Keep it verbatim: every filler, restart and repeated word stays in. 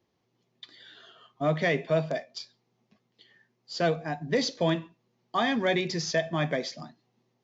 Okay, perfect. So at this point, I am ready to set my baseline.